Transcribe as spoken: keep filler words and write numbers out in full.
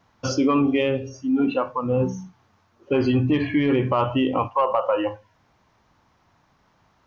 La Seconde Guerre sino-japonaise, ces unités furent réparties en trois bataillons.